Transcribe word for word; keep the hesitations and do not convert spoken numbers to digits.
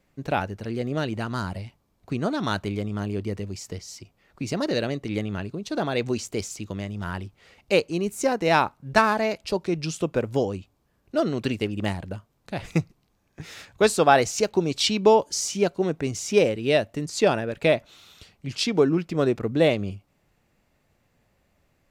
entrate tra gli animali da amare, qui non amate gli animali, odiate voi stessi. Qui se amate veramente gli animali, cominciate ad amare voi stessi come animali e iniziate a dare ciò che è giusto per voi. Non nutritevi di merda, ok? Questo vale sia come cibo sia come pensieri, eh? Attenzione, perché il cibo è l'ultimo dei problemi.